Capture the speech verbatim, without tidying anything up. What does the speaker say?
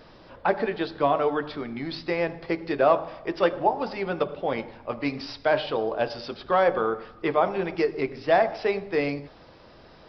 I could have just gone over to a newsstand, picked it up. It's like, what was even the point of being special as a subscriber if I'm going to get exact same thing